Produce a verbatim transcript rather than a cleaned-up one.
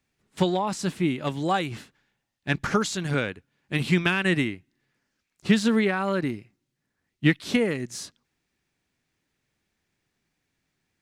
philosophy of life and personhood and humanity. Here's the reality. Your kids